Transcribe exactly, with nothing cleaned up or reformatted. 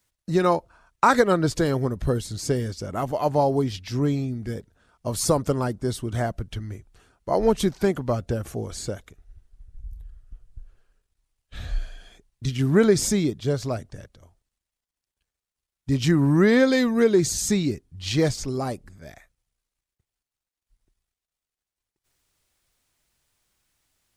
You know, I can understand when a person says that. I've I've always dreamed that of something like this would happen to me. But I want you to think about that for a second. Did you really see it just like that, though? Did you really, really see it just like that?